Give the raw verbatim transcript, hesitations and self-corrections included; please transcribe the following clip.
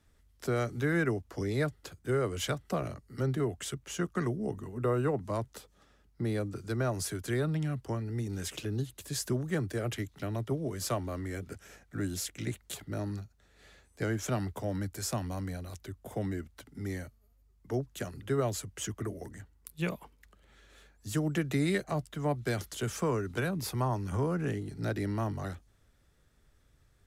Du är då poet, du är översättare, men du är också psykolog och du har jobbat med demensutredningar på en minnesklinik. Det stod inte i artiklarna då i samband med Louise Glück, men det har ju framkommit i samband med att du kom ut med boken. Du är alltså psykolog. Ja. Gjorde det att du var bättre förberedd som anhörig när din mamma